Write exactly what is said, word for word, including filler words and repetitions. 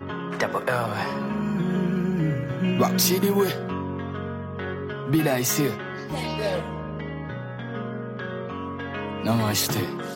Double L. Rock City way. Be like here. No more shit.